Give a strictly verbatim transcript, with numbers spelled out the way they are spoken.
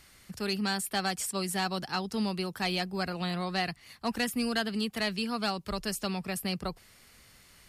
ktorých má stavať svoj závod automobilka Jaguar Land Rover. Okresný úrad v Nitre vyhovel protestom okresnej prokuratúry